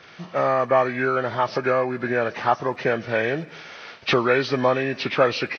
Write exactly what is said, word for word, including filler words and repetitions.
Uh, about a year and a half ago, we began a capital campaign to raise the money to try to secure